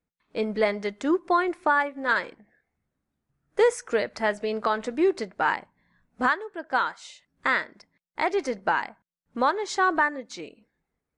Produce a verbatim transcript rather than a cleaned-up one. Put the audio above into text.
in Blender two point five nine. This script has been contributed by Bhanu Prakash and edited by Monisha Banerjee.